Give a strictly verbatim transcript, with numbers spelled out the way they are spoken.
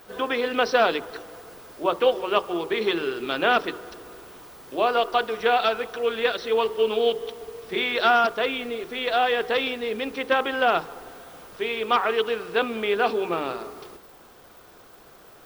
به المسالك وتغلق به المنافذ. ولقد جاء ذكر اليأس والقنوط في آتين في آيتين من كتاب الله في معرض الذم لهما.